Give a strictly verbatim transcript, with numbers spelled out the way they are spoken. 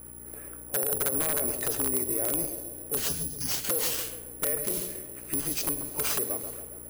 o obravnavanih kaznivih dejanjih od sto petim fizičnim osebama.